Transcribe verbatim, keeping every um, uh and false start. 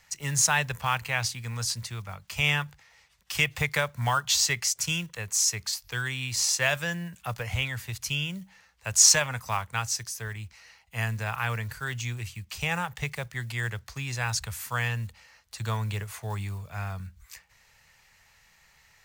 Inside the podcast, you can listen to about camp, kit pickup March sixteenth at six thirty-seven up at Hangar fifteen. That's seven o'clock, not six thirty. And uh, I would encourage you, if you cannot pick up your gear, to please ask a friend to go and get it for you. Um,